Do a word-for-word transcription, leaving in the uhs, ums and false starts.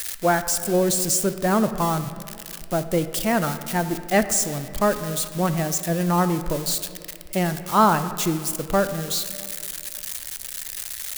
waxed floors to slip down upon, but they cannot have the excellent partners one has at an army post, and I choose the partners.